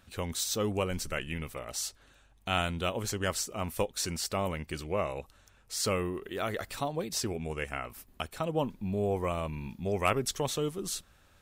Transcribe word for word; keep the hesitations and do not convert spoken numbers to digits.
belongs so well into that universe. And uh, obviously we have um, Fox in Starlink as well. So I, I can't wait to see what more they have. I kind of want more um, more Rabbids crossovers.